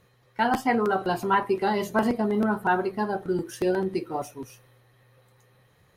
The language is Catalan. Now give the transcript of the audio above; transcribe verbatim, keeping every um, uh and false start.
Cada cèl·lula plasmàtica és bàsicament una fàbrica de producció d'anticossos.